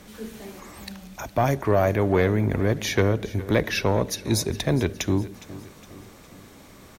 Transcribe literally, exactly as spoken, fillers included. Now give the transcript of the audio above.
A bike rider wearing a red shirt and black shorts is attended to.